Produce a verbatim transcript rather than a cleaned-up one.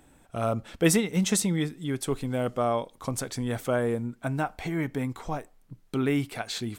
Um, but it's interesting you, you were talking there about contacting the F A and, and that period being quite bleak actually